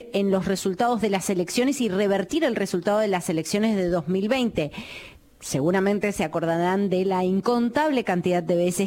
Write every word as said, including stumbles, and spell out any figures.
en los resultados de las elecciones y revertir el resultado de las elecciones de dos mil veinte. Seguramente se acordarán de la incontable cantidad de veces